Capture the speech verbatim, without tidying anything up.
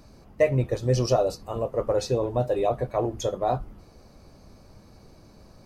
Tècniques més usades en la preparació del material que cal observar: